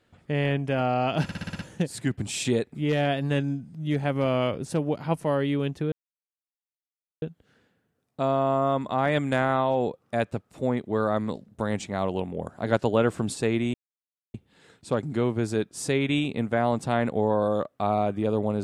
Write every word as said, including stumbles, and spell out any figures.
And uh, scooping shit. Yeah, and then you have a. So, wh- how far are you into it? Um, I am now at the point where I'm branching out a little more. I got the letter from Sadie, so I can go visit Sadie in Valentine, or uh, the other one is.